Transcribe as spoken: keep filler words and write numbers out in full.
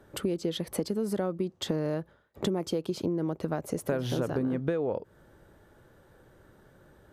czujecie, że chcecie to zrobić, czy, czy macie jakieś inne motywacje z tym związane? Też, żeby nie było.